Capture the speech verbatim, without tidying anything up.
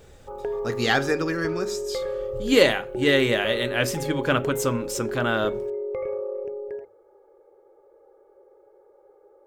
Like the Abzan delirium lists? Yeah, yeah, yeah. And I've seen people kind of put some, some kind of